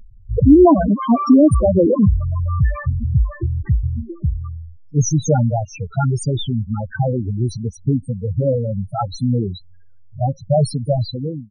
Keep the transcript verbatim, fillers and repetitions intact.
You know how to use everyone. This is John Dasher. Conversation with my colleague Elizabeth Speak of the Hill and Fox News. That's the price of gasoline.